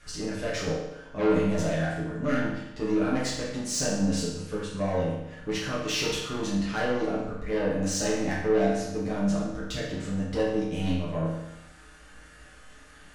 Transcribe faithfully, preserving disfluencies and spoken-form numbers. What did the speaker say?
ineffectual, owing, as I afterward learned, to the unexpected suddenness of the first volley, which caught the ship's crews entirely unprepared and the sighting apparatus of the guns unprotected from the deadly aim of our